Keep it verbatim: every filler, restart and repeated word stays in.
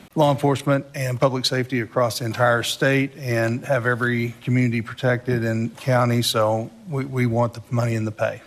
law enforcement and public safety across the entire state and have every community protected in county. So we, we want the money in the pay.